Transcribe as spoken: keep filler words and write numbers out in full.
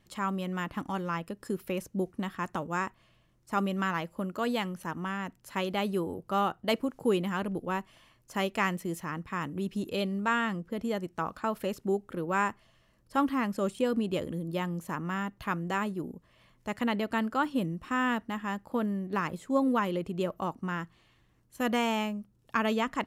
ชาวเมียนมาทางออนไลน์ก็คือ Facebook นะคะแต่ว่าชาวเมียนมาหลายคนก็ยังสามารถใช้ได้อยู่ก็ได้พูดคุยนะคะระบุว่าใช้การสื่อสารผ่าน วี พี เอ็น บ้างเพื่อที่จะติดต่อเข้า Facebook หรือว่าช่องทางโซเชียลมีเดียอื่นๆยังสามารถทำได้อยู่แต่ขณะเดียวกันก็เห็นภาพนะคะคนหลายช่วงวัยเลยทีเดียวออกมาแสดงอารยะขัด